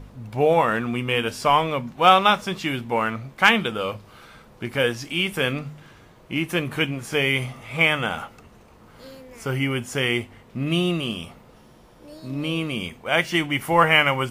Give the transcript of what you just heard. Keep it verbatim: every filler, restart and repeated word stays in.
born, we made a song of, well, not since she was born, kinda though, because Ethan, Ethan couldn't say Hannah, so he would say Nini, Nini. Actually, before Hannah was